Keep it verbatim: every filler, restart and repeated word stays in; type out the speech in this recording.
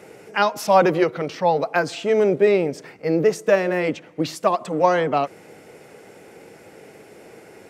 outside of your control that as human beings in this day and age we start to worry about.